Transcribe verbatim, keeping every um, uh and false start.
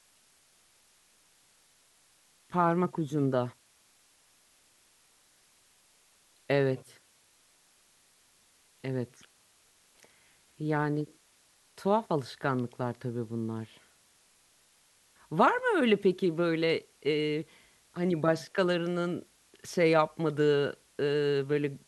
Parmak ucunda. Evet. Evet. Yani tuhaf alışkanlıklar tabii bunlar. Var mı öyle peki böyle, eee, hani, başkalarının şey yapmadığı, ııı, böyle